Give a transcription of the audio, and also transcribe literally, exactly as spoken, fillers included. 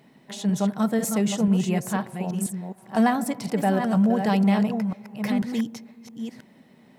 on other social media platforms allows it to develop a more dynamic, complete